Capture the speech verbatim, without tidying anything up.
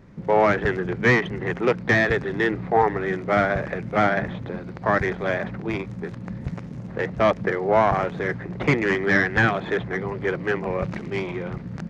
Boys in the division had looked at it and informally advi advised uh, the parties last week that they thought there was. They're continuing their analysis, and they're going to get a memo up to me uh,